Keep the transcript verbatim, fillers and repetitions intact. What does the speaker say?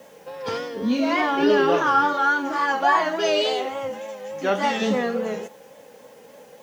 You don't know how long have I waited to touch your lips.